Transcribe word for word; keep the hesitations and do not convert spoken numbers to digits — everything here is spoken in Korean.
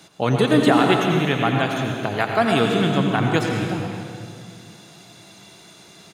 언제든지 아베 총리를 만날 수 있다. 약간의 여지는 좀 남겼습니다.